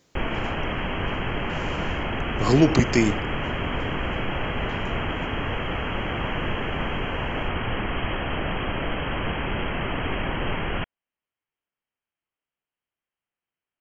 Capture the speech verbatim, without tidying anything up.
Глупый ты!